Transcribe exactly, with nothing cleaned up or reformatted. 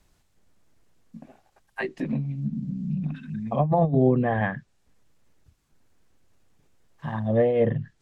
Ahí ten- Vamos una. A ver.